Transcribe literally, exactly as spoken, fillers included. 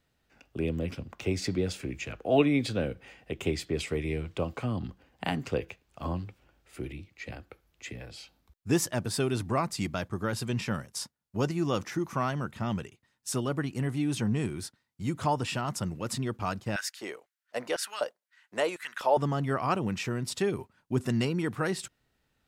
Liam Maitland, K C B S Food Chat. All you need to know at k c b s radio dot com and click on Foodie Chap. Cheers. This episode is brought to you by Progressive Insurance. Whether you love true crime or comedy, celebrity interviews or news, you call the shots on what's in your podcast queue. And guess what? Now you can call them on your auto insurance too with the Name Your Price.